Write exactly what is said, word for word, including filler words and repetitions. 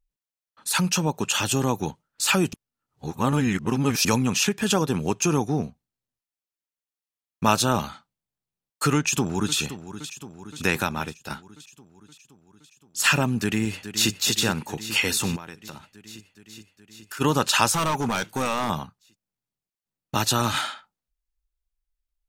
상처받고 좌절하고 사회 오간을 물으면 영영 실패자가 되면 어쩌려고? 맞아. 그럴지도 모르지. 내가 말했다. 사람들이 지치지 않고 계속 말했다. 그러다 자살하고 말 거야. 맞아.